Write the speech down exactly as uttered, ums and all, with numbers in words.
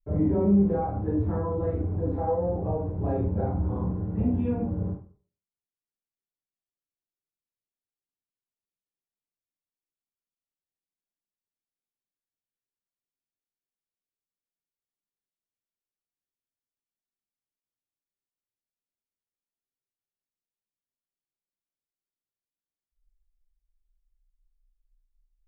w w w dot the tarot of light dot com. Thank you.